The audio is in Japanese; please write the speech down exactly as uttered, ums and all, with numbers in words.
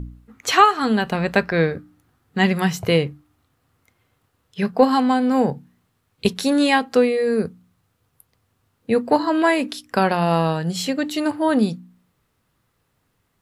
チャーハンが食べたくなりまして、横浜のエキニアという、横浜駅から西口の方に